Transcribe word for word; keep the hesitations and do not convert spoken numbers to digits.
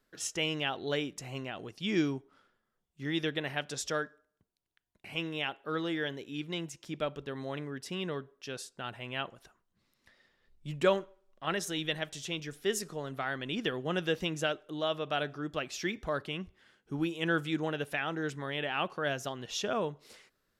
staying out late to hang out with you, you're either going to have to start hanging out earlier in the evening to keep up with their morning routine or just not hang out with them. You don't honestly even have to change your physical environment either. One of the things I love about a group like Street Parking, who we interviewed one of the founders, Miranda Alcaraz, on the show,